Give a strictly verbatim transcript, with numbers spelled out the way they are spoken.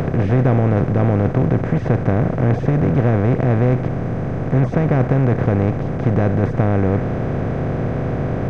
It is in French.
j'ai dans mon, dans mon auto depuis ce temps un C D gravé avec une cinquantaine de chroniques qui datent de ce temps-là.